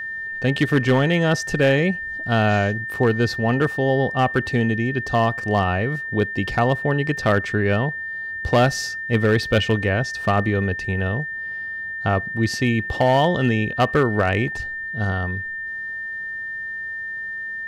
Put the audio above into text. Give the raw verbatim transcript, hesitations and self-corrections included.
Thank you for joining us today uh, for this wonderful opportunity to talk live with the California Guitar Trio, plus a very special guest, Fabio Matino. Uh, we see Paul in the upper right. Um,